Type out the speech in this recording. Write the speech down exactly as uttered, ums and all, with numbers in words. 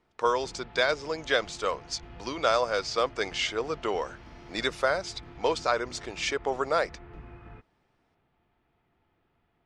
Pearls to dazzling gemstones, Blue Nile has something she'll adore. Need it fast? Most items can ship overnight.